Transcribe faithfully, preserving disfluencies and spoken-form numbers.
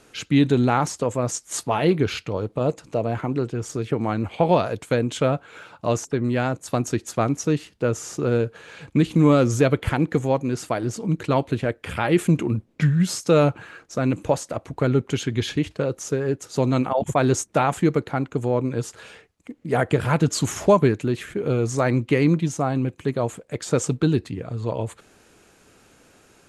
Spiel The Last of Us zwei gestolpert. Dabei handelt es sich um ein Horror-Adventure aus dem Jahr zwanzig zwanzig, das äh, nicht nur sehr bekannt geworden ist, weil es unglaublich ergreifend und düster seine postapokalyptische Geschichte erzählt, sondern auch, weil es dafür bekannt geworden ist, ja geradezu vorbildlich äh, sein Game Design mit Blick auf Accessibility, also auf